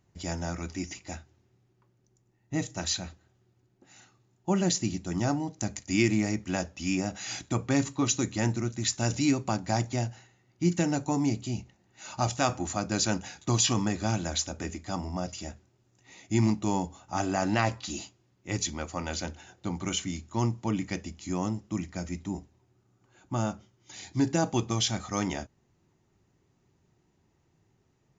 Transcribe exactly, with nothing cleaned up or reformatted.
και αναρωτήθηκα. Έφτασα. Όλα στη γειτονιά μου, τα κτίρια, η πλατεία, το πεύκο στο κέντρο της, τα δύο παγκάκια, ήταν ακόμη εκεί. Αυτά που φάνταζαν τόσο μεγάλα στα παιδικά μου μάτια. Ήμουν το Αλανάκι, έτσι με φώναζαν, των προσφυγικών πολυκατοικιών του Λυκαβητού. Μα μετά από τόσα χρόνια